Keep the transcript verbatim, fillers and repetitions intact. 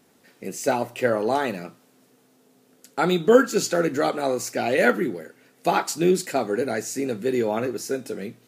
in South Carolina. I mean, birds just started dropping out of the sky everywhere. Fox News covered it. I seen a video on it. It was sent to me.